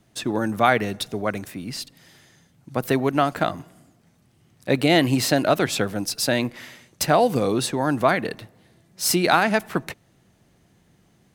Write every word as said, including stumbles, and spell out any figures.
who were invited to the wedding feast, but they would not come. Again, he sent other servants, saying, 'Tell those who are invited, see, I have prepared